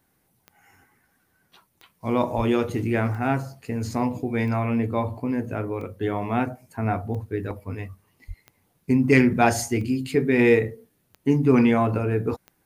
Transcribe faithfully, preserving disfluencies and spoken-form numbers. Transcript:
حالا آیات دیگه هم هست که انسان خوب اینا رو نگاه کنه، درباره قیامت تنبه پیدا کنه. این دلبستگی که به این دنیا داره، به